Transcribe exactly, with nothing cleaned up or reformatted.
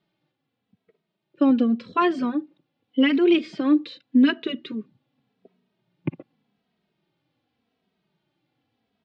Pendant trois ans, l'adolescente note tout.